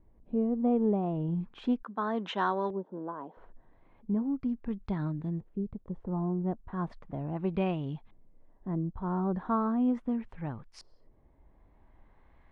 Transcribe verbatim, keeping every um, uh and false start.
Here they lay, cheek by jowl with life, no deeper down than the feet of the throng that passed there every day, and piled high as their throats.